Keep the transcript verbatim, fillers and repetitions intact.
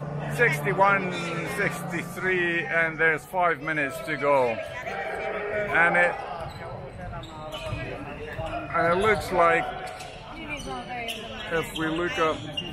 sixty-one sixty-three, and there's five minutes to go. And it, it looks like, if we look up